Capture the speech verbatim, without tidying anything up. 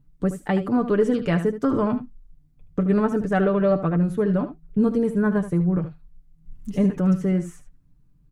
pues ahí como tú eres el que hace todo, porque no vas a empezar luego, luego a pagar un sueldo, no tienes nada seguro. Exacto. Entonces,